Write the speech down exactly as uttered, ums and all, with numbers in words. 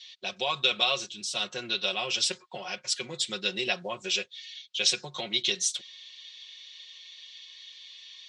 La boîte de base est une centaine de dollars. Je ne sais pas combien, parce que moi, tu m'as donné la boîte, je ne sais pas combien qu'il y a d'histoire.